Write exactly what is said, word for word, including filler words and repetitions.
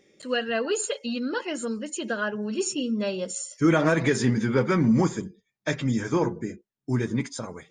S warraw-is, yemma iẓmeḍ-itt-id ɣer wul-is, yenna-as: tura argaz-im d baba-m mmuten, ad kem-yehdu Rebbi, ula d nekk ttṛwiḥ.